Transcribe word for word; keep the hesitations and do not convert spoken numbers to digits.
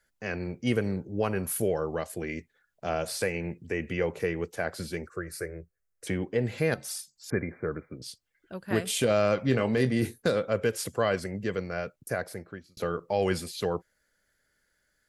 and even one in four roughly uh, saying they'd be okay with taxes increasing to enhance city services. Okay. Which, uh, you know, may be a, a bit surprising given that tax increases are always a sore